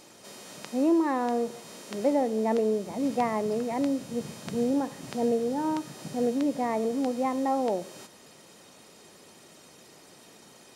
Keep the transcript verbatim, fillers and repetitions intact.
Nhưng mà bây giờ nhà mình đã gì gà mới ăn thịt, nhưng mà nhà mình nhà mình không thịt gà, nhà mình không có đi ăn đâu.